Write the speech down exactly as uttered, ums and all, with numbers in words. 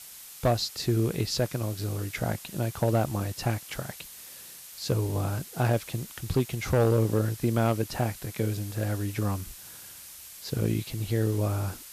bus to a second auxiliary track, and I call that my attack track. So uh, I have con complete control over the amount of attack that goes into every drum. So you can hear uh,